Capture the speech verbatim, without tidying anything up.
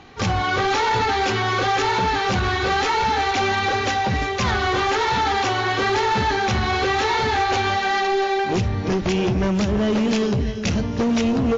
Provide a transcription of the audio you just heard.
വീണ മഴയിൽ കത്തുനിന്നു